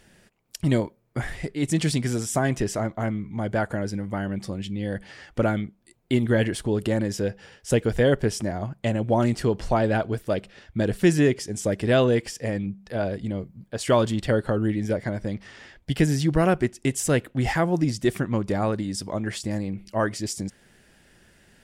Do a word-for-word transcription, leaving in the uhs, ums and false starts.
you know, it's interesting because as a scientist, I'm, I'm my background is an environmental engineer, but I'm in graduate school again as a psychotherapist now, and wanting to apply that with like metaphysics and psychedelics and uh, you know, astrology, tarot card readings, that kind of thing. Because as you brought up, it's it's like we have all these different modalities of understanding our existence.